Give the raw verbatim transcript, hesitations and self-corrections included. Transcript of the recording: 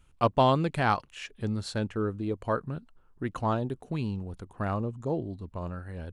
Upon the couch in the center of the apartment reclined a queen with a crown of gold upon her head.